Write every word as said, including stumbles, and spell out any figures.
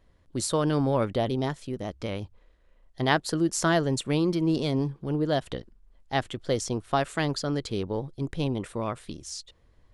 We saw no more of Daddy Matthew that day. An absolute silence reigned in the inn when we left it, after placing five francs on the table in payment for our feast.